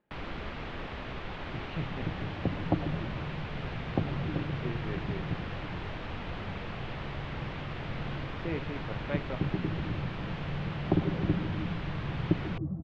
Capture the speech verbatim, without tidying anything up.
Sí, sí, perfecto.